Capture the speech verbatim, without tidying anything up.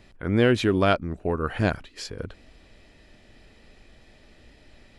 "And there's your Latin Quarter hat," he said.